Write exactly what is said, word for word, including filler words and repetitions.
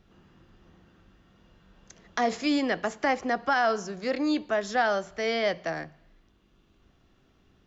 афина поставь на паузу верни пожалуйста это